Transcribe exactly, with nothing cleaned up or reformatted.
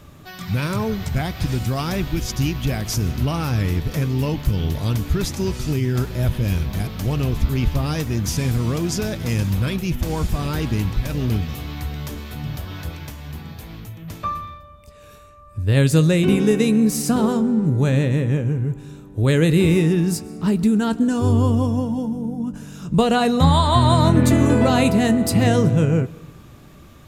Now, back to The Drive with Steve Jackson, live and local on Crystal Clear F M at one oh three point five in Santa Rosa and ninety-four point five in Petaluma. There's a lady living somewhere, where it is I do not know, but I long to write and tell her.